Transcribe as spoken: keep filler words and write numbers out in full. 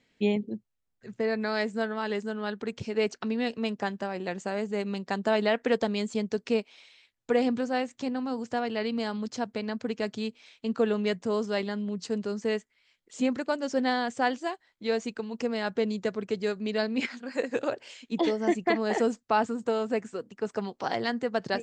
Pienso. Pero no, es normal, es normal, porque de hecho a mí me, me encanta bailar, ¿sabes? De, me encanta bailar, pero también siento que, por ejemplo, ¿sabes qué? No me gusta bailar y me da mucha pena porque aquí en Colombia todos bailan mucho, entonces siempre cuando suena salsa, yo así como que me da penita porque yo miro a mi alrededor y todos así como esos pasos todos exóticos, como para adelante, para atrás.